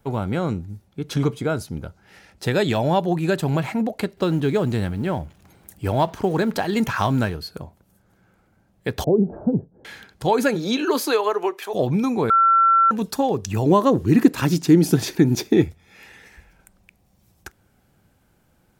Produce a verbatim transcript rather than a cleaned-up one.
라고 하면 즐겁지가 않습니다. 제가 영화 보기가 정말 행복했던 적이 언제냐면요. 영화 프로그램 잘린 다음 날이었어요. 더 이상, 더 이상 일로서 영화를 볼 필요가 없는 거예요. 부터 영화가 왜 이렇게 다시 재밌어지는지